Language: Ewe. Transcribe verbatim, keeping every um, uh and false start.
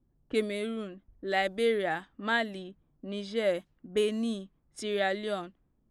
Cameroon, Liberia, Mali, Niger, Benin, Sierra Leone.